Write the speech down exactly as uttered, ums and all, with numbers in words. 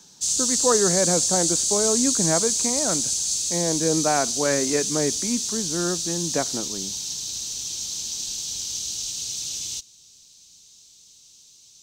For before your head has time to spoil, you can have it canned, and in that way it may be preserved indefinitely.